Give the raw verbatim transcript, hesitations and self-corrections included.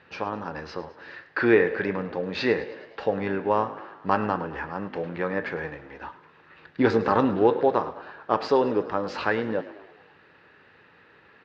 주하는 한에서 그의 그림은 동시에 통일과 만남을 향한 동경의 표현입니다. 이것은 다른 무엇보다 앞서 언급한 사인연